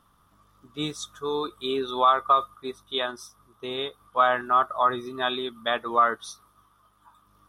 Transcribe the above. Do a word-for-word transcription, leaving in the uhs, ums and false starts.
This too is work of Christians; they were not originally bad words.